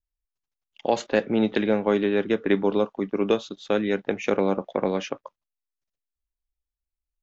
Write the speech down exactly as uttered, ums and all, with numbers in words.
Аз тәэмин ителгән гаиләләргә приборлар куйдыруда социаль ярдәм чаралары каралачак.